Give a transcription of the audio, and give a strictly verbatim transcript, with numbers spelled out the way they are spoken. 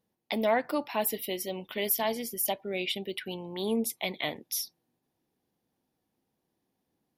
Anarcho-pacifism criticizes the separation between means and ends.